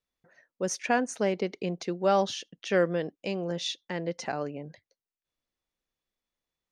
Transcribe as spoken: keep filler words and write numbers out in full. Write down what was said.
was translated into Welsh, German, English and Italian.